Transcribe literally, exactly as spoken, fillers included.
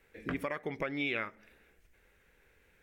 Gli farà compagnia